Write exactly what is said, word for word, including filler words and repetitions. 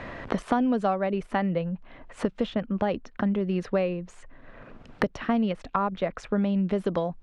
The sun was already sending sufficient light under these waves. The tiniest objects remained visible,